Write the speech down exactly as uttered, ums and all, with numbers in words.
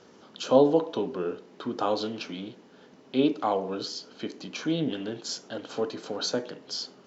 twelve October two thousand three, eight hours fifty-three minutes and forty-four seconds.